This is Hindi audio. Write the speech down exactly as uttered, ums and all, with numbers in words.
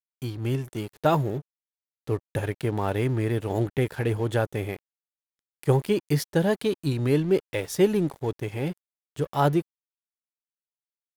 ईमेल देखता हूँ तो डर के मारे मेरे रोंगटे खड़े हो जाते हैं, क्योंकि इस तरह के ईमेल में ऐसे लिंक होते हैं जो आदि